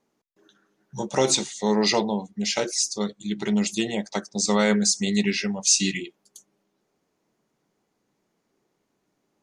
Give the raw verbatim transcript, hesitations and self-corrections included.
Мы против вооруженного вмешательства или принуждения к так называемой смене режима в Сирии.